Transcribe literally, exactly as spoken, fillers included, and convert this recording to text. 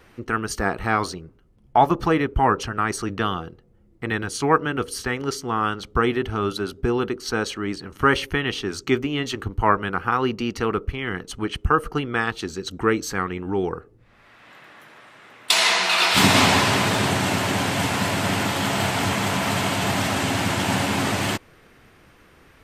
and thermostat housing. All the plated parts are nicely done, and an assortment of stainless lines, braided hoses, billet accessories, and fresh finishes give the engine compartment a highly detailed appearance which perfectly matches its great sounding roar.